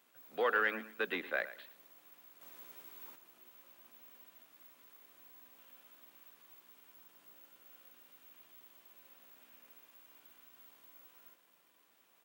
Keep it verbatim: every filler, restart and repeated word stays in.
bordering the defect.